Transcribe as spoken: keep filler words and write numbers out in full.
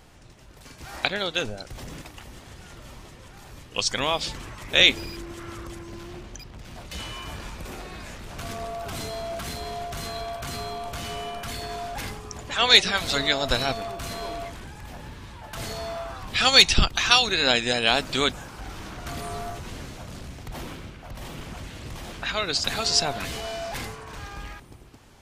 I don't know who did that. Let's get him off. Hey! How many times are you gonna let that happen? How many times? How did I, did I do it? How did this? How's this happening?